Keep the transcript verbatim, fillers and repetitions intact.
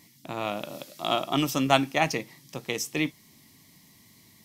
અનુસંધાન ક્યાં છે? તો કે સ્ત્રી